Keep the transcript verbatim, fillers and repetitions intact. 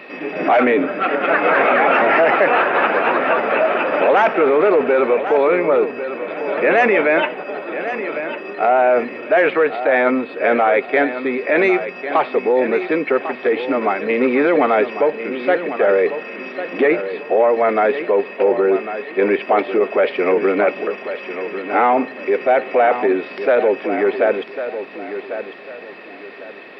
I mean... Well, that was a little bit of a pulling, but in any event, uh, there's where it stands, and I can't see any possible misinterpretation of my meaning, either when I spoke to Secretary Gates or when I spoke over in response to a question over a network. Now, if that flap is settled to your satisfaction,